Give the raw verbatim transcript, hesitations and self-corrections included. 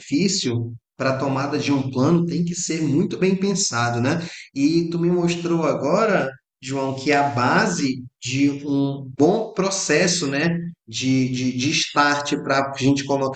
benefício para a tomada de um plano tem que ser muito bem pensado, né? E tu me mostrou agora, João, que a base de um bom processo, né, de, de, de start para a gente colocar